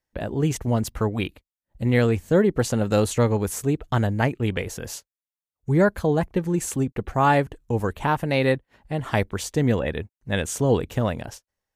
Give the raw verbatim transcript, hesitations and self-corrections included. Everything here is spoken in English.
at least once per week, and nearly thirty percent of those struggle with sleep on a nightly basis. We are collectively sleep-deprived, over-caffeinated, and hyperstimulated, and it's slowly killing us.